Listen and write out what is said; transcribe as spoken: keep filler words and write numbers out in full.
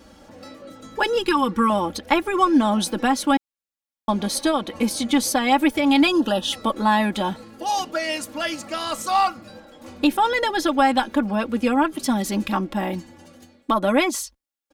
When you go abroad, everyone knows the best way to be understood is to just say everything in English, but louder. Four beers, please, garçon! If only there was a way that could work with your advertising campaign. Well, there is.